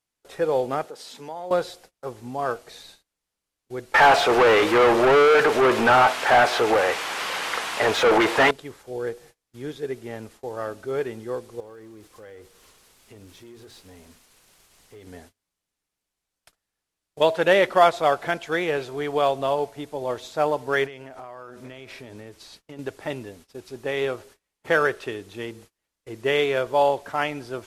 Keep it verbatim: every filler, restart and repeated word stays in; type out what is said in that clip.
tittle, not the smallest of marks would pass away. Your word would not pass away. And so we thank you for it. Use it again for our good and your glory, we pray. In Jesus' name, amen. Well, today across our country, as we well know, people are celebrating our nation, its independence. It's a day of heritage, a, a day of all kinds of